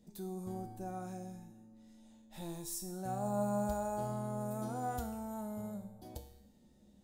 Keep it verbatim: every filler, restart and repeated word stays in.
तू होता है है सिला